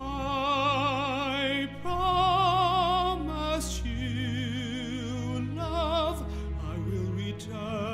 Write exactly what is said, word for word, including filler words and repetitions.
I promise you, love, I will return.